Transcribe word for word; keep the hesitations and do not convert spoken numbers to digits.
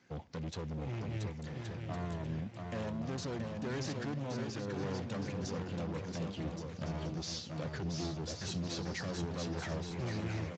That he told them. Mm-hmm. That he told them. Um, and there's a there is a good moment there where Duncan's like, you know, look, thank you. Uh, this I couldn't do this. This would be so much harder without your help.